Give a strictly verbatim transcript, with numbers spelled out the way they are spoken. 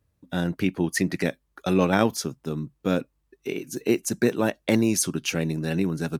and people seem to get a lot out of them. But it's it's a bit like any sort of training that anyone's ever